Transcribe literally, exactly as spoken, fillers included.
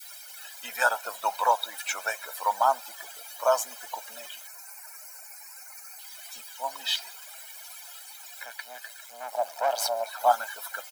И вярата в доброто и в човека, в романтиката, в празните копнежи. Ти помниш ли как някак много бързо ме хванаха в капана?